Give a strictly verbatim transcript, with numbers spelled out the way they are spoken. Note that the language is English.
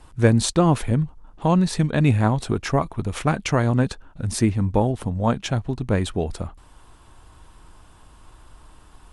Then starve him, harness him anyhow to a truck with a flat tray on it, and see him bowl from Whitechapel to Bayswater.